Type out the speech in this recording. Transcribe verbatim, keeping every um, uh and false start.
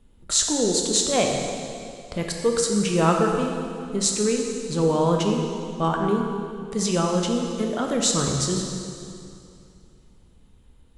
Schools to stay. Textbooks in geography, history, zoology, botany, physiology, and other sciences